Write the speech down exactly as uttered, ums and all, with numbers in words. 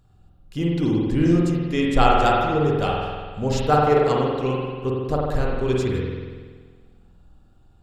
কিন্তু দৃঢ়চিত্তে চার জাতীয় নেতা মোশতাকের আমন্ত্রণ প্রত্যাখ্যান করেছিলেন।